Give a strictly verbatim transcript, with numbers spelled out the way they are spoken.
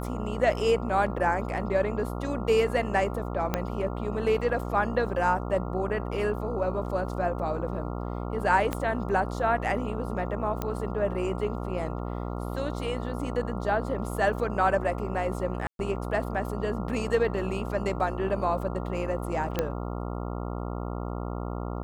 He neither ate nor drank, and during those two days and nights of torment, he accumulated a fund of wrath that boded ill for whoever first fell foul of him. His eyes turned bloodshot, and he was metamorphosed into a raging fiend. So changed was he that the judge himself would not have recognized him, and the express messengers breathed with relief when they bundled him off at the train at Seattle.